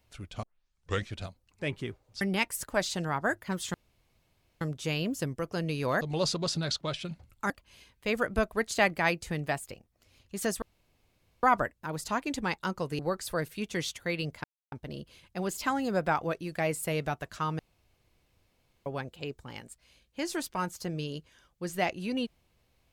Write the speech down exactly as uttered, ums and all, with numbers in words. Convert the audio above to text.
through time. Thank you, Tom. Thank you. Our next question, Robert, comes from, from James in Brooklyn, New York. Uh, Melissa, what's the next question? Our favorite book, Rich Dad Guide to Investing. He says, Robert, I was talking to my uncle that works for a futures trading company and was telling him about what you guys say about the common four oh one k plans. His response to me was that you need